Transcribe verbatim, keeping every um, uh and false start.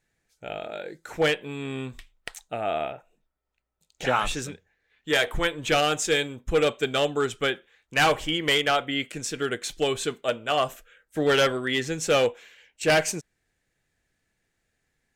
uh, Quentin, uh, gosh, isn't yeah, Quentin Johnson put up the numbers, but now he may not be considered explosive enough for whatever reason. So Jackson